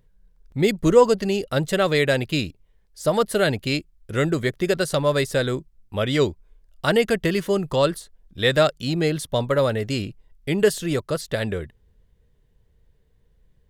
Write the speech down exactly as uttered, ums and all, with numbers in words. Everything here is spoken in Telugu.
మీ పురోగతిని అంచనా వేయడానికి సంవత్సరానికి రెండు వ్యక్తిగత సమావేశాలు మరియు అనేక టెలిఫోన్ కాల్స్ లేదా ఈమెయిల్స్ పంపడం అనేది ఇండస్ట్రీ యొక్క స్టాండర్డ్.